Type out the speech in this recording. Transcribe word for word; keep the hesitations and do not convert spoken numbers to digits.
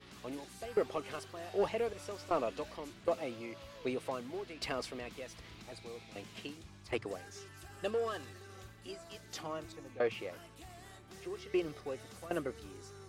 on your favourite podcast player, or head over to self starter dot com dot a u where you'll find more details from our guest as well as key takeaways. Number one, is it time to negotiate? George had been employed for quite a number of years